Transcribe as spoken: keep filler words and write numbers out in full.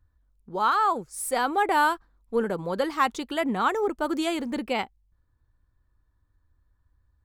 Wow, செமடா! உன்னோட முதல் ஹாட்ரிக்ல நானும் ஒரு பகுதியா இருந்திருக்கேன்.